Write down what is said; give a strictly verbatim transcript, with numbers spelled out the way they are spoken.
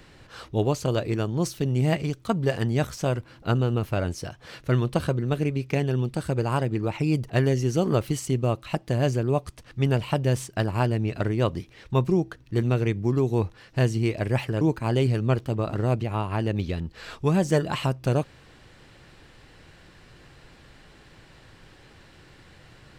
ووصل إلى النصف النهائي قبل أن يخسر أمام فرنسا. فالمنتخب المغربي كان المنتخب العربي الوحيد الذي ظل في السباق حتى هذا الوقت من الحدث العالمي الرياضي. مبروك للمغرب بلوغه هذه الرحلة، مبروك عليه المرتبة الرابعة عالميا. وهذا الأحد ترك